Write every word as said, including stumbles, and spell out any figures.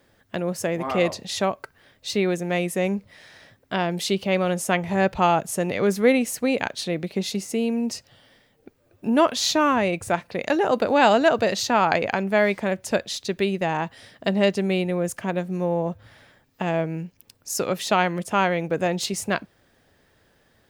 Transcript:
and also the wow. kid Shock. She was amazing. Um, she came on and sang her parts, and it was really sweet actually, because she seemed not shy exactly, a little bit, well, a little bit shy, and very kind of touched to be there. And her demeanour was kind of more um, sort of shy and retiring, but then she snapped.